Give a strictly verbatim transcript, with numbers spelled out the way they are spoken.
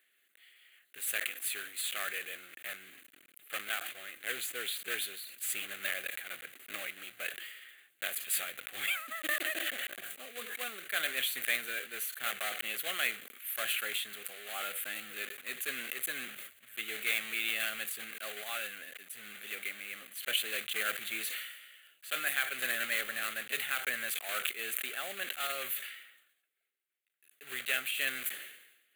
the second series started, and, and from that point, there's there's there's a scene in there that kind of annoyed me, but that's beside the point. Well, one of the kind of interesting things that this kind of bothers me is one of my frustrations with a lot of things. It, it's in it's in video game medium. It's in a lot of it's in video game medium, especially like J R P Gs. Something that happens in anime every now and then did happen in this arc is the element of redemption